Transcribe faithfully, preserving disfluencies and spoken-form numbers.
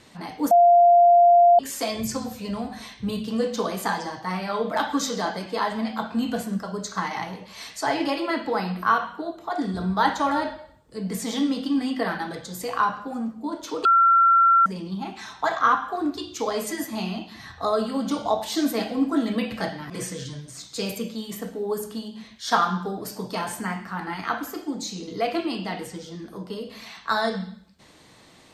उस एक sense of you know making a choice आ जाता है और वो बड़ा खुश हो जाता है कि आज मैंने अपनी पसंद का कुछ खाया है। सो are you getting my point? आपको बहुत लंबा चौड़ा डिसीजन मेकिंग नहीं कराना बच्चों से, आपको उनको छोटी देनी है और आपको उनकी चॉइसेस हैं, यो जो ऑप्शंस हैं उनको लिमिट करना है डिसीजंस। जैसे कि सपोज कि शाम को उसको क्या स्नैक खाना है, आप उससे पूछिए, let him make that decision, okay.